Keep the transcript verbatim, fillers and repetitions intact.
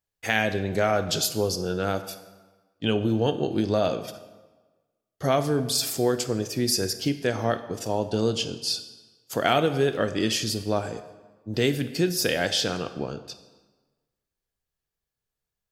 had in God just wasn't enough. You know, we want what we love. Proverbs four twenty-three says, keep thy heart with all diligence, for out of it are the issues of life. And David could say, I shall not want.